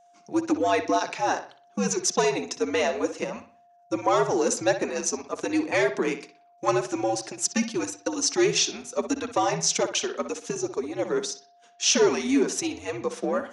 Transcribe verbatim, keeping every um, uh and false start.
with the wide black hat, who is explaining to the man with him the marvelous mechanism of the new air brake, one of the most conspicuous illustrations of the divine structure of the physical universe. Surely you have seen him before.